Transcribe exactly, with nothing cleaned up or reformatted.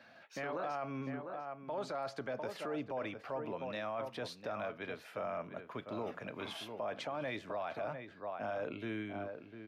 Now, um, um, Oz asked about the three-body problem. Now, I've just done a bit of um, a quick look, and it was by a Chinese writer, uh, Liu